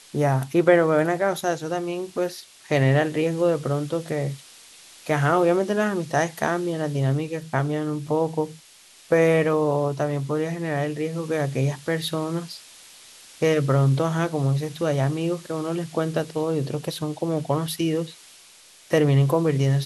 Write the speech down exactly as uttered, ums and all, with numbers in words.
Ya, y pero ven acá, o sea, eso también pues genera el riesgo de pronto que, que ajá, obviamente las amistades cambian, las dinámicas cambian un poco, pero también podría generar el riesgo que aquellas personas que de pronto, ajá, como dices tú, hay amigos que uno les cuenta todo y otros que son como conocidos, terminen convirtiéndose